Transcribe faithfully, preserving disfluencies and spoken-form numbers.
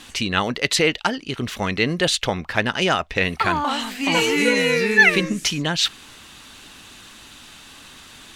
Tina, und erzählt all ihren Freundinnen, dass Tom keine Eier abpellen kann. Oh, wie süß. Finden Tinas